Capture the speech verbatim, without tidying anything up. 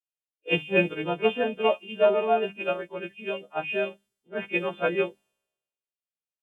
el centro y nuestro centro, y la verdad es que la recolección ayer no es que no salió